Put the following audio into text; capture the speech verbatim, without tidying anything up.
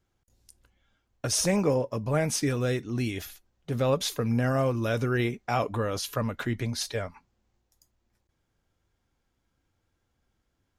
A single oblanceolate leaf develops from narrow, leathery outgrowths from a creeping stem.